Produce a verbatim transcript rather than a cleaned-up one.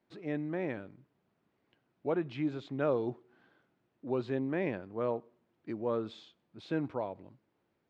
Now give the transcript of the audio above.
in man. What did Jesus know was in man? Well, it was the sin problem.